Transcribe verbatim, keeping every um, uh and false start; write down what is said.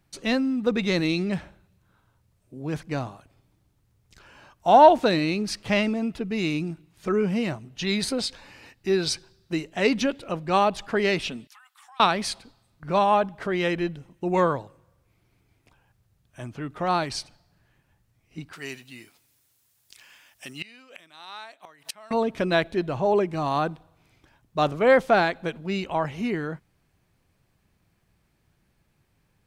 In the beginning with God. All things came into being through him. Jesus is the agent of God's creation. Through Christ, God created the world. And through Christ, he created you. And you and I are eternally connected to holy God by the very fact that we are here